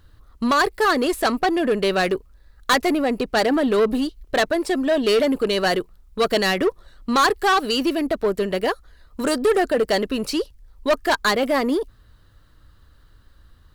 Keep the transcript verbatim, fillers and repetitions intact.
Markka అనే సంపన్నుడుండేవాడు. అతనివంటి పరమ లోభి ప్రపంచంలో లేడనుకునేవారు. ఒకనాడు మార్కా వీధివెంట పోతుండగా వృద్ధుడొకడు కనిపించి ఒక్క అరగానీ